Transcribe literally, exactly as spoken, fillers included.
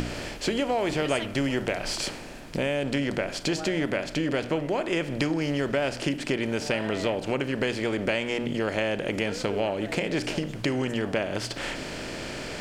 So you've always heard, like, do your best. And do your best. Just do your best. Do your best. But what if doing your best keeps getting the same results? What if you're basically banging your head against a wall? You can't just keep doing your best.